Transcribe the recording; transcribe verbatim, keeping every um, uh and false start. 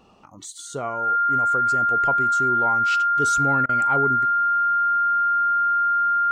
So, you know, for example, Puppy two launched this morning. I wouldn't be